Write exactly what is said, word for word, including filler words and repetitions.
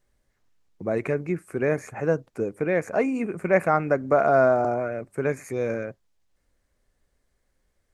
وبعد كده تجيب فراخ، حتت فراخ، اي فراخ عندك بقى، فراخ.